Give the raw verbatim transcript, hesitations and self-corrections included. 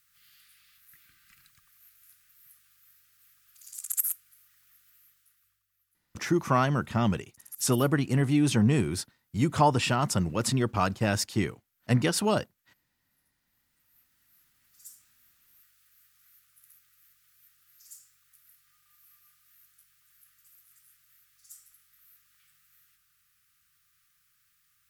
True crime or comedy, celebrity interviews or news, you call the shots on what's in your podcast queue. And guess what?